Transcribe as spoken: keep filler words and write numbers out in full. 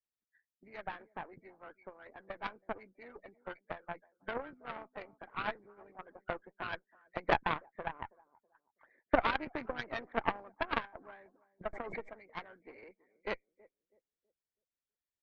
the events that we do virtually and the events that we do in person. Like, those are all things that I really wanted to focus on and get back to that. So obviously going into all of that was the focus on the energy. It,